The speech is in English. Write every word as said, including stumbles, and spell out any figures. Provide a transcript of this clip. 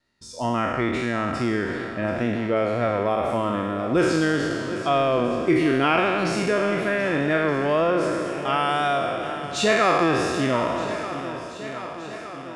on our Patreon tier, and I think you guys will have a lot of fun. And uh, listeners, uh, if you're not an E C W fan and never was, uh, check out this, you know,